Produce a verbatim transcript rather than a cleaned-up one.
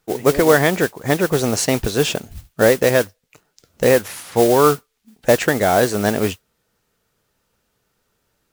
Look at where Hendrick Hendrick was in the same position, right? They had they had four veteran guys, and then it was